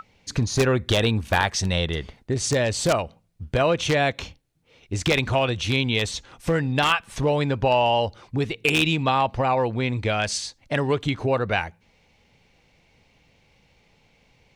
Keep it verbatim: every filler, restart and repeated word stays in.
consider getting vaccinated. This says, so Belichick is getting called a genius for not throwing the ball with eighty mile per hour wind gusts and a rookie quarterback.